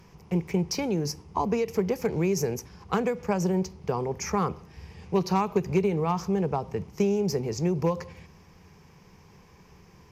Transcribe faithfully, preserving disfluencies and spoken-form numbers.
and continues, albeit for different reasons, under President Donald Trump. We'll talk with Gideon Rachman about the themes in his new book,